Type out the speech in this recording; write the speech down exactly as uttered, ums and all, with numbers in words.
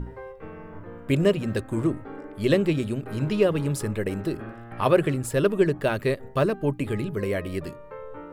பின்னர் இந்தக் குழு இலங்கையையும் இந்தியாவையும் சென்றடைந்து அவர்களின் செலவுகளுக்காக பல போட்டிகளில் விளையாடியது.